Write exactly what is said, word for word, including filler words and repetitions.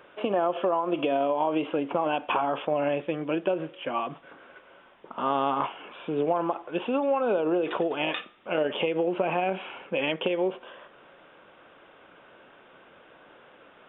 you know, for on the go. Obviously, it's not that powerful or anything, but it does its job. Uh, this is one of my. This is one of the really cool amp or cables I have. The amp cables.